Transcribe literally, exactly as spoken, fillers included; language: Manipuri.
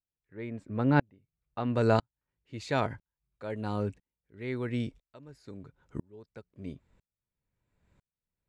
ꯔꯦꯟꯖ ꯃꯉꯥꯗꯤ ꯑꯝꯕꯥꯂꯥ, ꯍꯤꯁꯥꯔ, ꯀꯔꯅꯥꯜ, ꯔꯦꯋꯥꯔꯤ ꯑꯃꯁꯨꯡ ꯔꯣꯍꯇꯛꯅꯤ꯫